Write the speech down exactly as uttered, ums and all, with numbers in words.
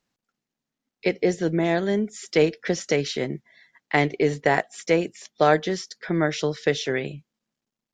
It is the Maryland state crustacean and is that state's largest commercial fishery.